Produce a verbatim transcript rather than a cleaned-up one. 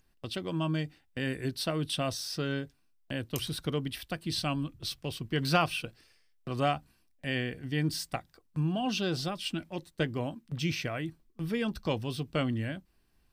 Dlaczego mamy cały czas to wszystko robić w taki sam sposób jak zawsze, prawda? Więc tak, może zacznę od tego dzisiaj, wyjątkowo zupełnie,